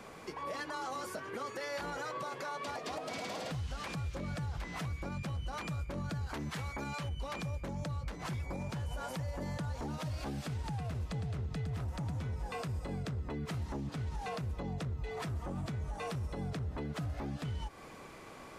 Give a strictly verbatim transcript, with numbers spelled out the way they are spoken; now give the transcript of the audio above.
É na roça, não tem hora pra acabar. Bota pra torar, bota, bota pra torar. Joga o copo pro alto e começa a acelerar.